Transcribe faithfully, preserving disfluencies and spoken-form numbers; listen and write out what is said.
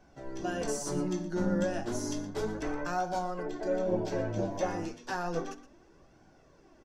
like cigarettes. I wanna go with the white alligator.